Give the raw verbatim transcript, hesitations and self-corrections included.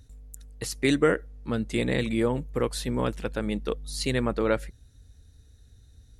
Spielberg mantiene el guion próximo al tratamiento cinematográfico.